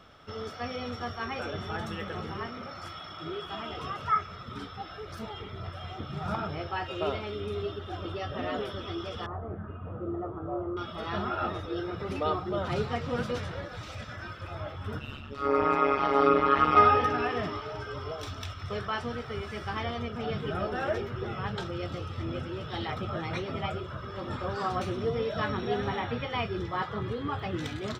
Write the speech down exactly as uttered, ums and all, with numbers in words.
बात ये रहेगी कि तबीयत खराब है तो संजय कहा है कि मतलब हमें अम्मा खराब है तो ये तो अपने भाई का छोड़ दो। कोई बात हो रही तो जैसे कहा जाएगा नहीं भैया की बाद में भैया संजय भैया का लाठी चलाए भैया चला दी तो आवाज़ हुई तो ये कहा हम भी लाठी चलाए दी बात तो हम भी कहीं नहीं